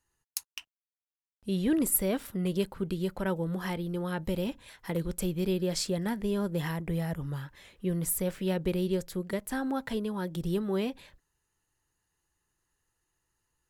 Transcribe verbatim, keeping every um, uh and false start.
UNICEF nĩ gĩkundi gĩkoragwo mũhari-inĩ wa mbere harĩ gũteithĩrĩria ciana thĩ yothe handũ yarũma. UNICEF yambĩrĩirie ũtungata mwaka-inĩ wa ngiri ĩmwe